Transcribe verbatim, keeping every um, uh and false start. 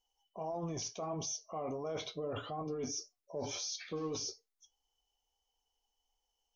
Only stumps are left where hundreds of spruce